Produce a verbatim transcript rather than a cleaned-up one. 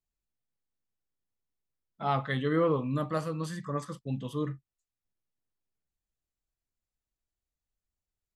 Ah, ok, yo vivo en una plaza, no sé si conozcas Punto Sur.